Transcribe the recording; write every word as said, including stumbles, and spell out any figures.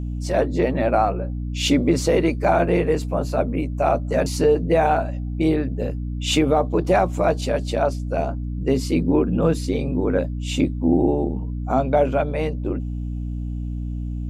Direcția Generală și biserica are responsabilitatea să dea pildă și va putea face aceasta, desigur, nu singură, și cu angajamentul